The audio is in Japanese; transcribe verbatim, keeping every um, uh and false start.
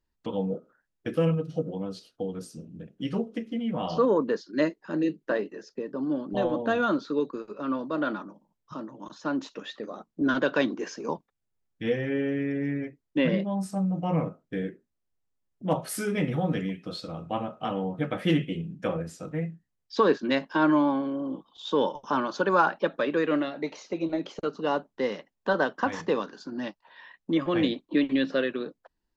とかも、ベトナムとほぼ同じ気候ですもんね。緯度的には。そうですね。亜熱帯ですけれども、でも台湾すごくあのバナナの、あの産地としては名高いんですよ。へえ。台湾産のバナナって、まあ普通ね、日本で見るとしたら、バナ、あの、やっぱフィリピンとかですよね。そうですね。あの、そう。あの、それはやっぱいろいろな歴史的な経緯があって、ただかつてはですね、はい、日本に輸入される